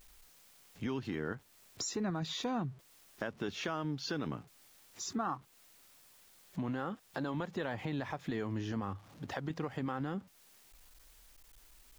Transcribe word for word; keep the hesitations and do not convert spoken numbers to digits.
You'll hear سينما الشام at the Sham Cinema. اسمع منى، أنا ومرتي رايحين لحفلة يوم الجمعة، بتحبي تروحي معنا؟